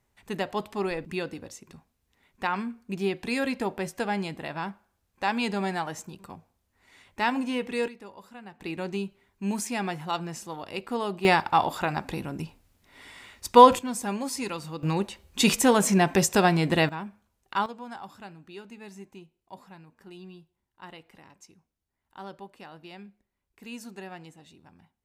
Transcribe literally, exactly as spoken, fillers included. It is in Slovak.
teda podporuje biodiverzitu. Tam, kde je prioritou pestovanie dreva, tam je doména lesníkov. Tam, kde je prioritou ochrana prírody, musia mať hlavné slovo ekológia a ochrana prírody. Spoločnosť sa musí rozhodnúť, či chce lesy na pestovanie dreva, alebo na ochranu biodiverzity, ochranu klímy a rekreáciu. Ale pokiaľ viem, krízu dreva nezažívame.